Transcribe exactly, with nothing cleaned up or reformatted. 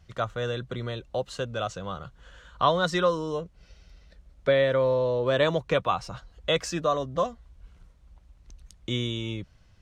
el café del primer upset de la semana. Aún así lo dudo, pero veremos qué pasa. Éxito a los dos y